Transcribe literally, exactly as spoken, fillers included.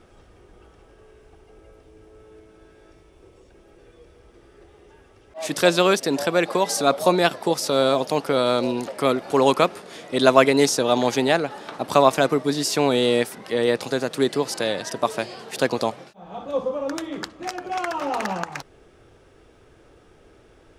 Je suis très heureux, c'était une très belle course. C'est ma première course euh, en tant que, euh, que pour l'Eurocup. Et de l'avoir gagné, c'est vraiment génial. Après avoir fait la pole position et, et être en tête à tous les tours, c'était parfait. Je suis très content.